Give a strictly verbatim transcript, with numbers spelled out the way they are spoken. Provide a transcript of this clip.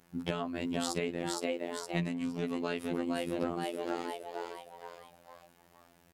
dumb and you stay there, stay there, and then you live a life where you feel dumb.